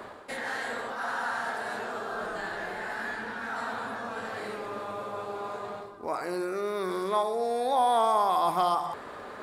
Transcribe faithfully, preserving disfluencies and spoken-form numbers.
وإن الله